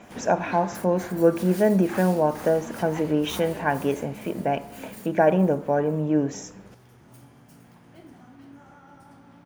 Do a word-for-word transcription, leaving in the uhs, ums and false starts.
of households were given different water conservation targets and feedback regarding the volume used.